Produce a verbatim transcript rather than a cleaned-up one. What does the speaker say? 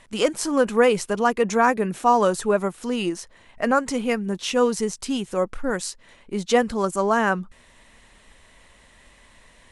the insolent race that like a dragon follows whoever flees, and unto him that shows his teeth or purse is gentle as a lamb.